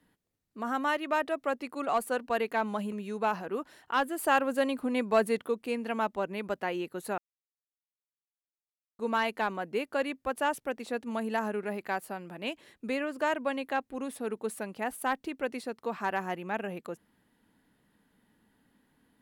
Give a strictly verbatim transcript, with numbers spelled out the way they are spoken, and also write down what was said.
महामारीबाट प्रतिकूल असर परेका महिला युवाहरू आज सार्वजनिक हुने बजेटको केन्द्रमा पर्ने बताइएको छ। गुमाएका मध्ये करिब पचास प्रतिशत महिलाहरू रहेका छन् भने बेरोजगार बनेका पुरुषहरूको संख्या साठी प्रतिशतको हाराहारीमा रहेको छ।